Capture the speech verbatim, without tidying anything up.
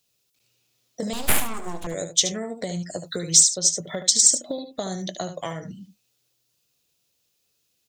The main shareholder of General Bank of Greece was the Participial Fund of Army.